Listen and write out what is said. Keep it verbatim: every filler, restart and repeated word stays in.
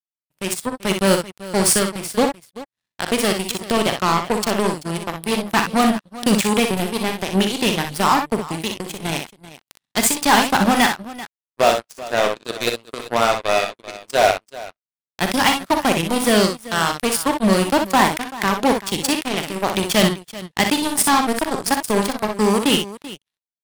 Facebook Paper, hồ sơ Facebook. À, bây giờ thì chúng tôi đã có cuộc trao đổi với phóng viên Phạm Huân, thường trú Đài Tiếng nói Việt Nam tại Mỹ để làm rõ cùng quý vị câu chuyện này. À, xin chào anh Phạm Huân ạ. Vâng, chào biên tập viên Phương Hoa và quý khán giả. À, thưa anh, không phải đến bây giờ à, Facebook mới vấp phải các cáo buộc chỉ trích hay là kêu gọi điều trần. À, thế nhưng so với các vụ rắc rối trong quá khứ thì